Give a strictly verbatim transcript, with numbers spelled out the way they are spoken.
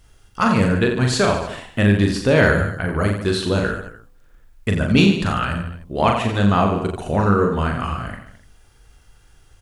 I entered it myself, and it is there I write this letter. In the meantime, watching them out of the corner of my eye.